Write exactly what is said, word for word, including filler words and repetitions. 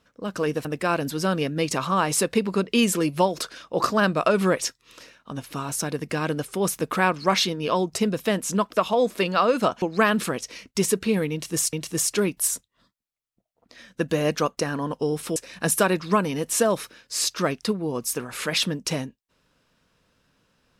Luckily, the gardens was only a metre high, so people could easily vault or clamber over it. On the far side of the garden, the force of the crowd rushing the old timber fence knocked the whole thing over, or ran for it, disappearing into the, into the streets. The bear dropped down on all fours and started running itself straight towards the refreshment tent.